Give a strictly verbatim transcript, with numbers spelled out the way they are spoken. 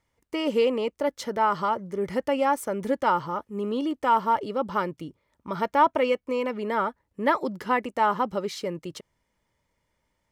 तेः नेत्रच्छदाः दृढतया सन्धृताः निमीलिताः इव भान्ति, महता प्रयत्नेन विना न उद्घाटिताः भविष्यन्ति च।